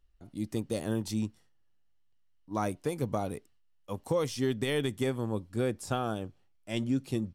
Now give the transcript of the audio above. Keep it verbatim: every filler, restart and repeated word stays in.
You think that energy, like, think about it. Of course, you're there to give them a good time, and you can